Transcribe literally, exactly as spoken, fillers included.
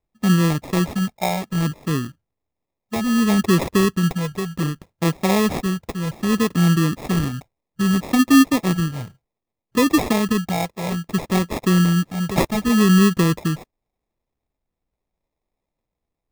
and relaxation all at sea. Whether you want to escape into a good beat or fall asleep to a favorite ambient sound, we have something for everyone. Go to Stargood dot org to start streaming and discover your new go-to